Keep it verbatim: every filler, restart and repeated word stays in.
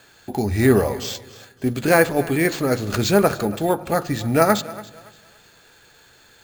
Local Heroes. Dit bedrijf opereert vanuit een gezellig kantoor praktisch naast